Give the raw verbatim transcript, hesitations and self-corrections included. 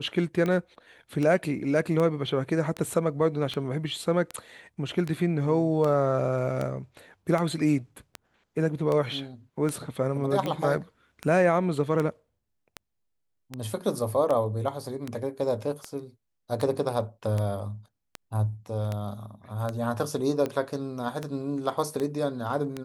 مشكلتي انا في الاكل الاكل اللي هو بيبقى شبه كده، حتى السمك برضه أنا عشان ما بحبش السمك. مشكلتي فيه ان هو بيلعبس الايد، ايدك بتبقى وحشه مم. وسخه، فانا طب ما ما دي احلى بجيش معاه. حاجه. لا يا عم الزفاره لا. مش فكره زفاره او بيلاحظ اليد، انت كده كده هتغسل. آه، كده كده هت هت هت- يعني هتغسل ايدك، لكن حته ان لحوسه اليد دي يعني عادي